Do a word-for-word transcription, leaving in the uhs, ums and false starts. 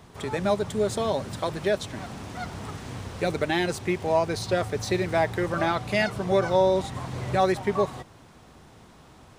They mailed it to us all. It's called the Jetstream. You know, the Bananas people, all this stuff, it's hitting Vancouver now. Ken from Woodholes, you know, all these people.